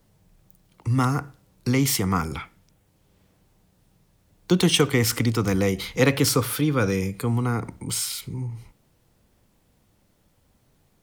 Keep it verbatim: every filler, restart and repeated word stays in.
Ma lei si ammala. Tutto ciò che è scritto da lei era che soffriva di come una